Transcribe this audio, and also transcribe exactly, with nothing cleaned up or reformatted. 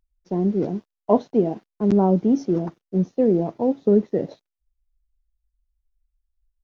Alexandria, Ostia and Laodicea in Syria also exist.